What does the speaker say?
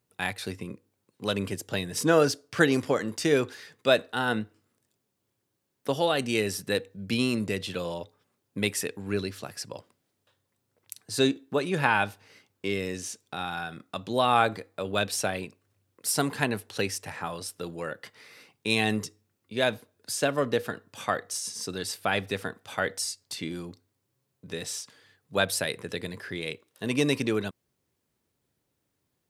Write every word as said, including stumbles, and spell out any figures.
I actually think letting kids play in the snow is pretty important too. But um, the whole idea is that being digital makes it really flexible. So what you have is um, a blog, a website, some kind of place to house the work. And you have several different parts. So there's five different parts to this website that they're going to create. And again, they can do it